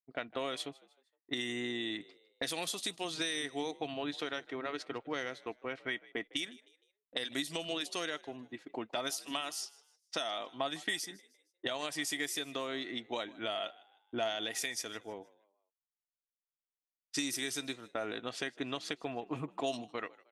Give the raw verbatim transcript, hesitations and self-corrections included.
Me encantó eso. Y son esos tipos de juegos con modo historia que una vez que lo juegas, lo puedes repetir el mismo modo historia con dificultades más, o sea, más difícil, y aún así sigue siendo igual la, la, la esencia del juego. Sí, sigue siendo disfrutable. No sé, no sé cómo, cómo, pero